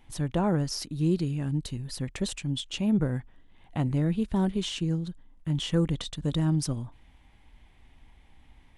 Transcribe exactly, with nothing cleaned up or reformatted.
Sir Darras yede unto Sir Tristram's chamber, and there he found his shield, and showed it to the damsel.